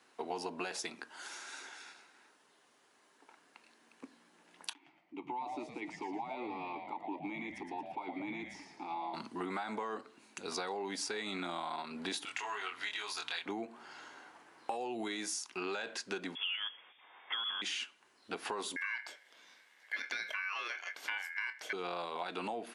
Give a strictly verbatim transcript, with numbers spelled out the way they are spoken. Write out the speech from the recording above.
was a blessing. The process takes a while, a couple of minutes, about five minutes. Um, remember, as I always say in um, these tutorial videos that I do, always let the device the first uh, I don't know